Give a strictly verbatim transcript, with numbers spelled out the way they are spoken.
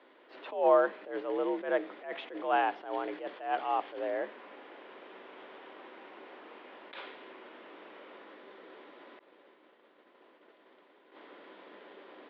tore. There's a little bit of extra glass. I want to get that off of there.